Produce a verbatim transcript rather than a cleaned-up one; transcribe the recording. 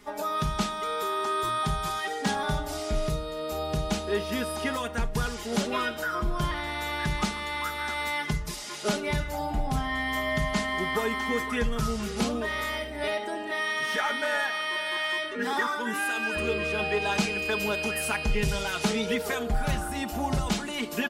E jiski lot apal pou mwen. Ou boykote nan moun bou. Jamais. C'est comme ça, mon Dieu, j'en vais la gueule, fais-moi tout ça qui est dans la vie. Il fait me crazy pour l'oubli.